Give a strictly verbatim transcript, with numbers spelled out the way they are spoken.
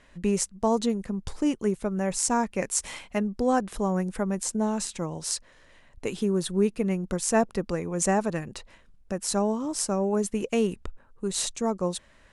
beast bulging completely from their sockets and blood flowing from its nostrils. That he was weakening perceptibly was evident, but so also was the ape, whose struggles